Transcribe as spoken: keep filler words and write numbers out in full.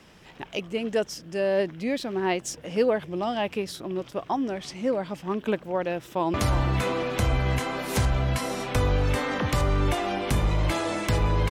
Nou, ik denk dat de duurzaamheid heel erg belangrijk is, omdat we anders heel erg afhankelijk worden van...